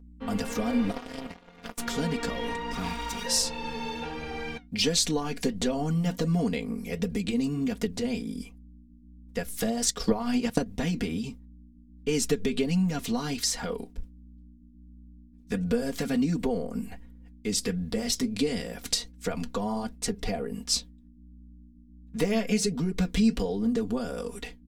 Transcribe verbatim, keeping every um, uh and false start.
on the front line of clinical practice. Just like the dawn of the morning at the beginning of the day, the first cry of a baby is the beginning of life's hope. The birth of a newborn is the best gift from God to parents. There is a group of people in the world